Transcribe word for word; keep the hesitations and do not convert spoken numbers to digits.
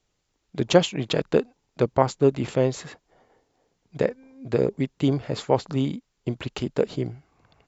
the judge rejected the pastor's defence that the victim has falsely implicated him